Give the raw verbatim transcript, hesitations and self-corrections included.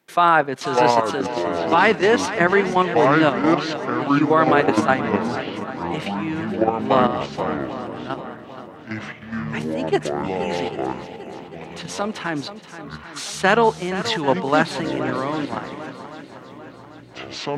five, it says this, it says, by this everyone will know you are my disciples, if you love one another. I think it's easy to sometimes settle into a blessing in your own life